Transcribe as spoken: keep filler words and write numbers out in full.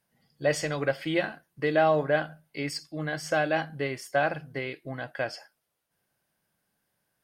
La escenografía de la obra es una sala de estar de una casa.